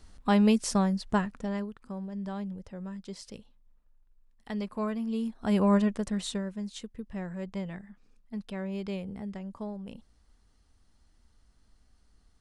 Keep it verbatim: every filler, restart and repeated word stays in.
I made signs back that I would come and dine with Her Majesty, and accordingly I ordered that her servants should prepare her dinner, and carry it in, and then call me.